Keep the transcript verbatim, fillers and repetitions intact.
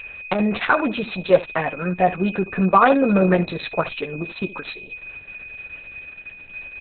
And how would you suggest, Adam, that we could combine the momentous question with secrecy?